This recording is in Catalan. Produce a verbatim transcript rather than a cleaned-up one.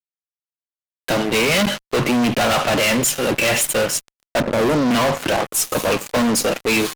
També pot imitar l'aparença d'aquestes atraient nàufrags cap al fons del riu.